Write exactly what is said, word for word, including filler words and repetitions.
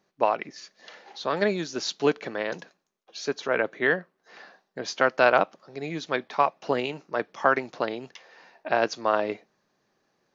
bodies. So I'm going to use the split command. It sits right up here. I'm going to start that up. I'm going to use my top plane, my parting plane, as my